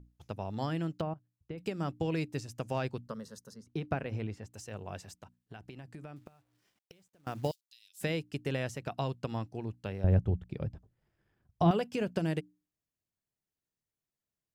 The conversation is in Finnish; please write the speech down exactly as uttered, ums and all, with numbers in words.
johtavaa mainontaa, tekemään poliittisesta vaikuttamisesta, siis epärehellisestä sellaisesta, läpinäkyvämpää, estämään botteja ja feikkitilejä sekä auttamaan kuluttajia ja tutkijoita. Allekirjoittaneiden